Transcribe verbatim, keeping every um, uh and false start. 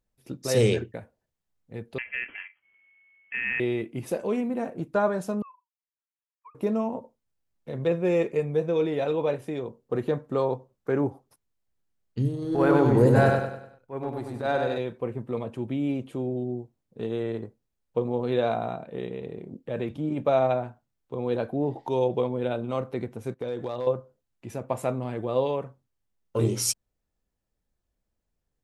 playa Sí. cerca. Entonces, eh, y sa- oye, mira, y estaba pensando, ¿por qué no, en vez de, en vez de Bolivia, algo parecido? Por ejemplo, Perú. Podemos Mm, buena. visitar, podemos visitar, eh, por ejemplo, Machu Picchu, eh, podemos ir a eh, Arequipa, podemos ir a Cusco, podemos ir al norte que está cerca de Ecuador, quizás pasarnos a Ecuador. Oye, ¿Qué? sí.